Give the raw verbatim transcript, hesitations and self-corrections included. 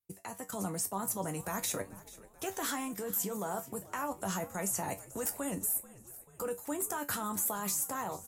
with ethical and responsible manufacturing. Get the high-end goods you'll love without the high price tag with Quince. Go to quince.com slash style